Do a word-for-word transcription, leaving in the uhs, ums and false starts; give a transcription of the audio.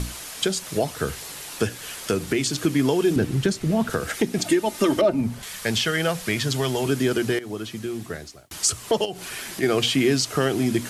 just walk her. The, the bases could be loaded and just walk her. Give up the run. And sure enough, bases were loaded the other day. What does she do? Grand slam. So, you know, she is currently the